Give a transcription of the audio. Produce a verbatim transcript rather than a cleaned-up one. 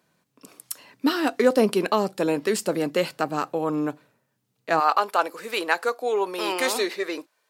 Mä jotenkin ajattelen, että ystävien tehtävä on ja antaa niin kuin hyviä näkökulmia, mm. kysyä hyvin